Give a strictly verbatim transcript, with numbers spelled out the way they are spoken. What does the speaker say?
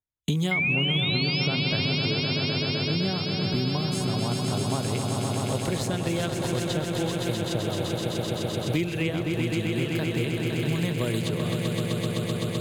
ᱤᱧᱟᱹᱜ ᱢᱚᱱᱮ ᱦᱩᱭᱩᱜ ᱠᱟᱱ ᱛᱟᱦᱮᱸ ᱡᱮ ᱤᱧᱟᱹᱜ ᱵᱤᱢᱟ ᱥᱟᱶᱟᱨ ᱛᱟᱞᱢᱟ ᱨᱮ ᱚᱯᱟᱨᱮᱥᱚᱱ ᱨᱮᱭᱟᱜ ᱠᱷᱚᱨᱪᱟ ᱠᱚ ᱮᱢ ᱪᱟᱞᱟᱣᱟ᱾ ᱵᱤᱞ ᱨᱮᱭᱟᱜ ᱵᱤᱞ ᱧᱮᱞ ᱠᱟᱛᱮ ᱢᱚᱱᱮ ᱵᱟᱹᱲᱤᱡᱚᱜᱼᱟ᱾